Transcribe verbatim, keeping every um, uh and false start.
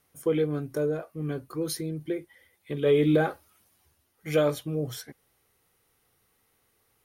Fue levantada una cruz simple en la isla Rasmussen.